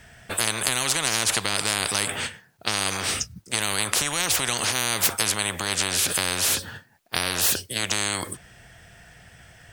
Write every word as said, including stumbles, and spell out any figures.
And and I was going to ask about that. Like, um, you know, in Key West, we don't have as many bridges as as you do